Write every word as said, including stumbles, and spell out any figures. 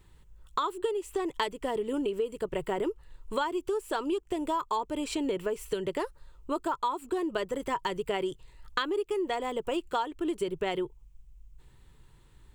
ఆఫ్ఘనిస్తాన్ అధికారులు నివేదిక ప్రకారం, వారితో సంయుక్తంగా ఆపరేషన్ నిర్వహిస్తుండగా ఒక ఆఫ్ఘన్ భద్రతా అధికారి అమెరికన్ దళాలపై కాల్పులు జరిపారు.